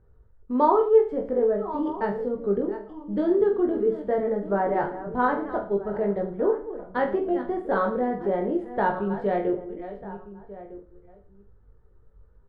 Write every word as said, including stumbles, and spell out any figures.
మౌర్య చక్రవర్తి అశోకుడు దుందుకుడు విస్తరణ ద్వారా భారత ఉపఖండంలో అతిపెద్ద సామ్రాజ్యాన్ని స్థాపించాడు.